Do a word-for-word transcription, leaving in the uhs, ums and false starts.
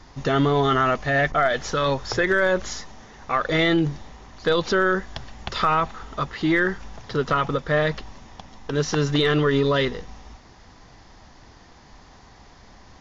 demo on how to pack. Alright, so cigarettes are in filter top up here to the top of the pack, and this is the end where you light it.